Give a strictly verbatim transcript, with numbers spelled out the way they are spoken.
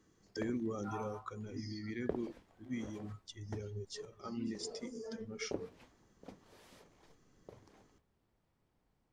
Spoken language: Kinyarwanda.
Leta y'u Rwanda irahakana ibi birego bikubiye mu cegeranyo ca Amnesty International.